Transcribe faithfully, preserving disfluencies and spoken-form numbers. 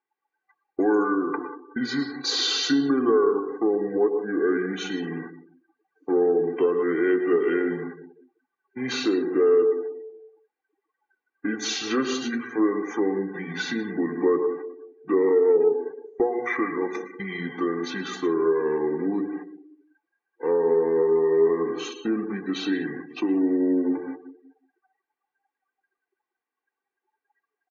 Or is it similar from what you are using from Tanrieta? And he said that it's just different from the symbol, but the function of the transistor uh, would uh, still be the same. So